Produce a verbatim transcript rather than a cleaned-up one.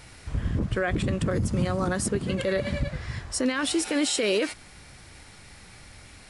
direction towards me, Alana, so we can get it. So now she's gonna shave.